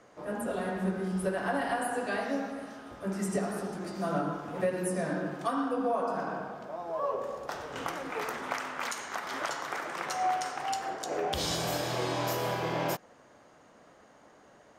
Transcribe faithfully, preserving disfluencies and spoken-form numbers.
Ganz allein für dich. Seine allererste Geige und die ist der absolute Knaller. Ihr werdet es hören. On the Water.